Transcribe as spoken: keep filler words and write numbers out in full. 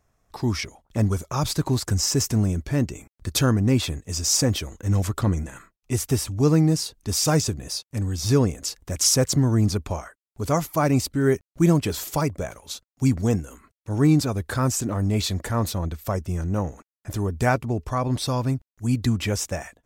crucial. And with obstacles consistently impending, determination is essential in overcoming them. It's this willingness, decisiveness, and resilience that sets Marines apart. With our fighting spirit, we don't just fight battles, we win them. Marines are the constant our nation counts on to fight the unknown. And through adaptable problem solving, we do just that.